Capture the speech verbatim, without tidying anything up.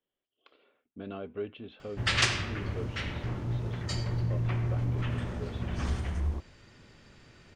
Menai Bridge is home to two motion sicknesses of Bangor University.